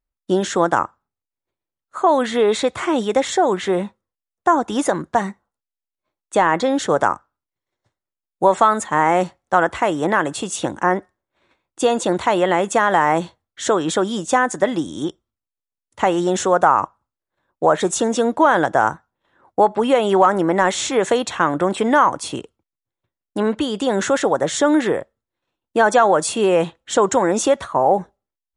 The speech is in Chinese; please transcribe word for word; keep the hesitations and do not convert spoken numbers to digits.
鹰说道：后日是太爷的寿日，到底怎么办？贾珍说道：我方才到了太爷那里去请安，兼请太爷来家来受一受一家子的礼。太爷因说道：我是清静惯了的，我不愿意往你们那是非场中去闹去。你们必定说是我的生日，要叫我去受众人些头，